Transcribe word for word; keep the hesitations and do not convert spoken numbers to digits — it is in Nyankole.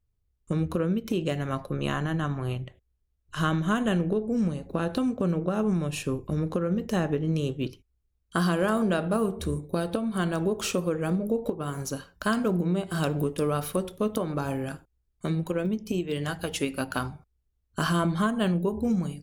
omu kilomita igana makumi ana na mwenda. Aha muhanda nigwo gumwe kwata omukono gwa bumosho omu kilomita abiri n'ibiri. Aha roundabout kwata omuhanda gw'okushohoreramu gw'okubanza kandi ogume aha ruguuto rwa Fort Portal Mbarara omu kilomita ibiri n'akacweka kamwe. Aha muhanda nigwo gumwe